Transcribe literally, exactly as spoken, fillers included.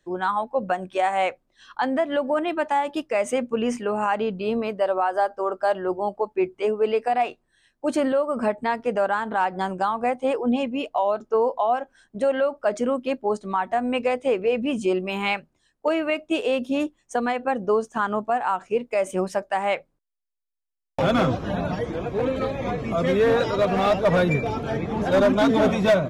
गुनाहों को बंद किया है। अंदर लोगों ने बताया कि कैसे पुलिस लोहारी डी में दरवाजा तोड़कर लोगों को पीटते हुए लेकर आई। कुछ लोग घटना के दौरान राजनांदगांव गए थे, उन्हें भी और तो और जो लोग कचरू के पोस्टमार्टम में गए थे वे भी जेल में हैं। कोई व्यक्ति एक ही समय पर दो स्थानों पर आखिर कैसे हो सकता है, है ना? अब ये रघुनाथ का भाई है, रघुनाथ का भतीजा है,